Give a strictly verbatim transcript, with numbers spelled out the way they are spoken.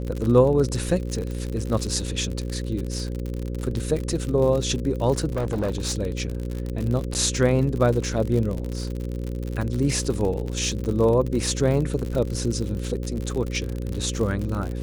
That the law was defective is not a sufficient excuse, for defective laws should be altered by the legislature and not strained by the tribunals, and least of all should the law be strained for the purposes of inflicting torture and destroying life.